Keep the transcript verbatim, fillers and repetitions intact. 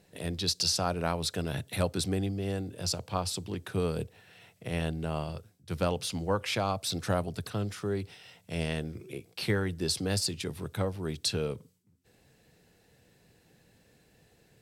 and just decided I was going to help as many men as I possibly could, and uh, developed some workshops and traveled the country and carried this message of recovery to